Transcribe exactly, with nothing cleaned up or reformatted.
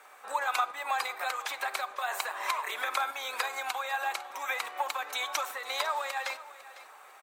Gura mapima ni karuchita kapasa. Remember me nganye mboya la tuve ni poverty chose ni yawe yale.